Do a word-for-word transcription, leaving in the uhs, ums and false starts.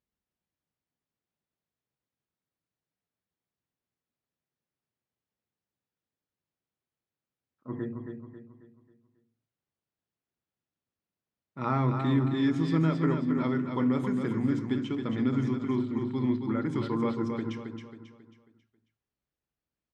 Ok, ok, ok, ok. Ah, ok, ok, eso suena, pero a ver, cuando haces el lunes pecho, ¿también haces otros grupos musculares o solo haces pecho?